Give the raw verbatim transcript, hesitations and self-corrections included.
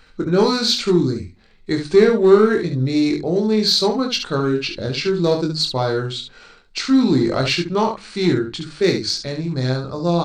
But know this truly, if there were in me only so much courage as your love inspires, truly I should not fear to face any man alive.